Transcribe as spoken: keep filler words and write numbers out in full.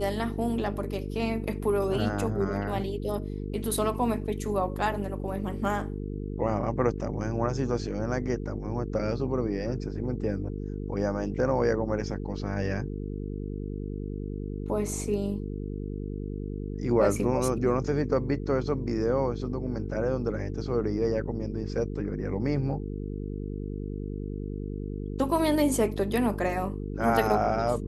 en la jungla porque es que es puro bicho, puro Ah, animalito, y tú solo comes pechuga o carne, no comes más nada. bueno, pero estamos en una situación en la que estamos en un estado de supervivencia, ¿sí me entiendes? Obviamente no voy a comer esas cosas allá. Pues sí, pues Igual sí, tú, pues no- yo sí. no sé si tú has visto esos videos, esos documentales donde la gente sobrevive ya comiendo insectos, yo haría lo mismo. Tú comiendo insectos, yo no creo, no te creo Ah, capaz.